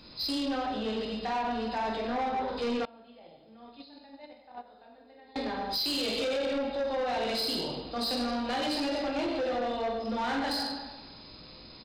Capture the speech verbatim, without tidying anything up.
sino y gritaba, gritaba, yo no, que iba a morir ahí. No quiso entender, estaba totalmente enajenado. Sí, es que él es un poco agresivo, entonces no, nadie se mete con él, pero no anda